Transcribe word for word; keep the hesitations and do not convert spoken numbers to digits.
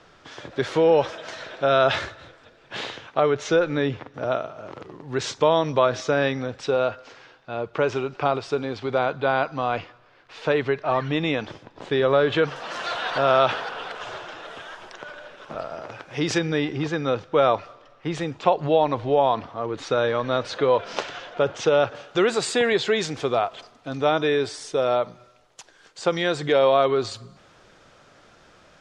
Before uh, I would certainly uh, respond by saying that uh, uh, President Patterson is without doubt my favorite Arminian theologian. Uh, uh, he's in the he's in the well he's in top one of one, I would say, on that score. But uh, there is a serious reason for that, and that is uh, some years ago I was